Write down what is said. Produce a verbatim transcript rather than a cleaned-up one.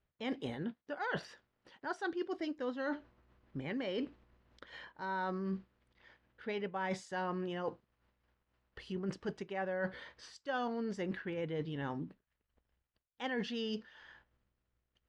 and in the earth. Now, some people think those are man-made, um, created by some, you know, humans put together stones and created, you know, energy.